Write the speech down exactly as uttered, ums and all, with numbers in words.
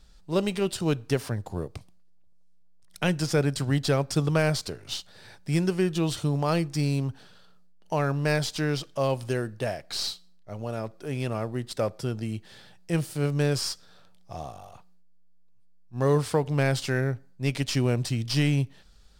Let me go to a different group. I decided to reach out to the masters, the individuals whom I deem are masters of their decks. I went out, you know, I reached out to the infamous uh, Merfolk Master, Nikachu M T G,